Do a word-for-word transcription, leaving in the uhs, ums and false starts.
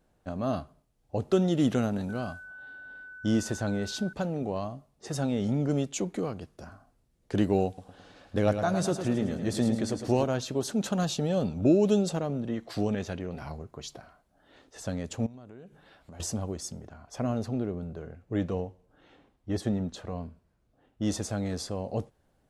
아마 어떤 일이 일어나는가? 이 세상의 심판과 세상의 임금이 쫓겨가겠다. 그리고 내가 땅에서 들리는 예수님께서 부활하시고 승천하시면 모든 사람들이 구원의 자리로 나올 것이다. 세상의 종말을 말씀하고 있습니다. 사랑하는 성도 여러분들, 우리도 예수님처럼 이 세상에서